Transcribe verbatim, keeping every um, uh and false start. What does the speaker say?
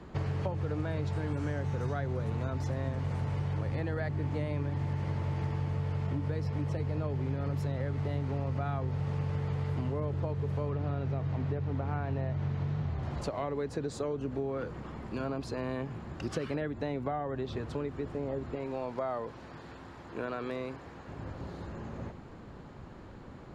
poker the mainstream America the right way, you know what I'm saying? With interactive gaming, we basically taking over, you know what I'm saying? Everything going viral. From World Poker four hundreds, I'm, I'm definitely behind that. To all the way to the Soldier Board, you know what I'm saying? We're taking everything viral this year. twenty fifteen, everything going viral. You know what I mean?